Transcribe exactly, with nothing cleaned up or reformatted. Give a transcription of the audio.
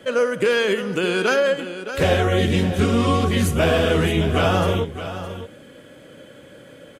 Gained the day, carried him to his burying ground.